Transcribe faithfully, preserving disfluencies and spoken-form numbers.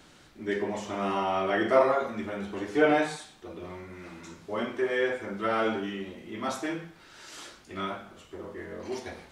de cómo suena la guitarra en diferentes posiciones, tanto en puente, central y, y mástil. Y nada, espero que os guste.